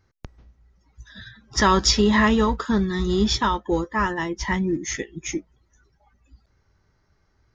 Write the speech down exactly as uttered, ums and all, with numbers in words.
早期还有可能以小博大来参与选举